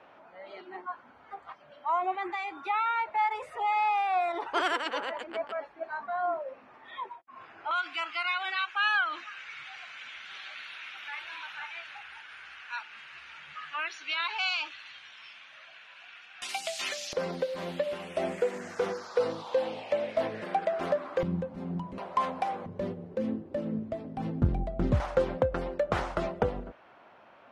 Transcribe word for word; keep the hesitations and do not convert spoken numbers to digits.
Ayan na. Oh, naman tayo dyan, Ferris wheel. Hindi pa sila ako. Oh, gargarawan ako. First biyahe.